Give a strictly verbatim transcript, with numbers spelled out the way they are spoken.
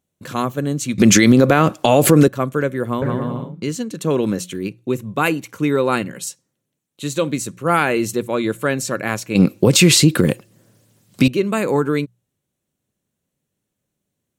confidence you've been dreaming about, all from the comfort of your home, isn't a total mystery with Byte clear aligners. Just don't be surprised if all your friends start asking, "What's your secret?" Begin by ordering